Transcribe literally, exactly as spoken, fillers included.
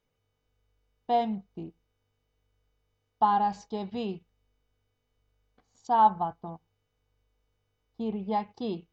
Πέμπτη, Παρασκευή, Σάββατο, Κυριακή.